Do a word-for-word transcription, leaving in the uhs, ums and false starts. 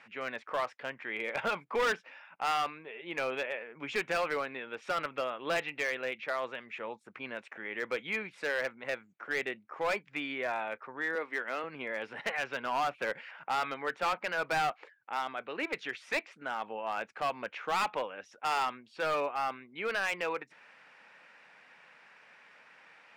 join us cross country here. Of course, um, you know, the, we should tell everyone, you know, the son of the legendary late Charles M. Schulz, the Peanuts creator. But you, sir, have have created quite the uh, career of your own here as as an author. Um, and we're talking about, um, I believe it's your sixth novel. Uh, it's called Metropolis. Um, so um, you and I know what it's.